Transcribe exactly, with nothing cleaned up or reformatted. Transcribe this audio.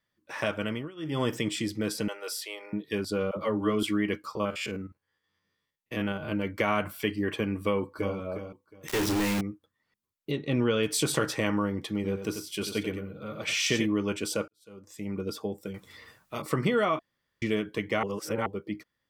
heaven. I mean, really the only thing she's missing in this scene is a, a rosary to clutch and and a, and a God figure to invoke uh, his name. It, and really, it just starts hammering to me that this is just, again, a, a shitty religious episode theme to this whole thing. Uh, from here out, to, to God will say now, but because